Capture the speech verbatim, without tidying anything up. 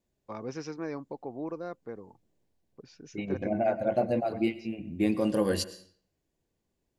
A veces es medio un poco burda, pero pues es Sí, trata, entretenimiento a trata fin de temas cuentas. bien, bien controversiales.